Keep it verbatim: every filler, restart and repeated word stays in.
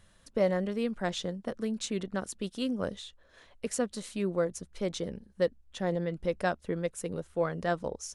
been under the impression that Ling Chu did not speak English, except a few words of Pidgin that Chinamen pick up through mixing with foreign devils.